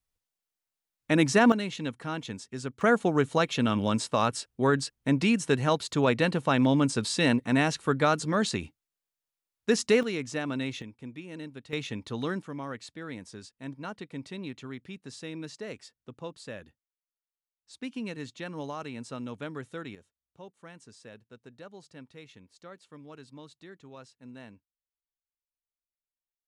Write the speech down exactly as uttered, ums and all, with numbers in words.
An examination of conscience is a prayerful reflection on one's thoughts, words, and deeds that helps to identify moments of sin and ask for God's mercy. This daily examination can be an invitation to learn from our experiences and not to continue to repeat the same mistakes, the Pope said. Speaking at his general audience on November thirtieth, Pope Francis said that the devil's temptation starts from what is most dear to us and then,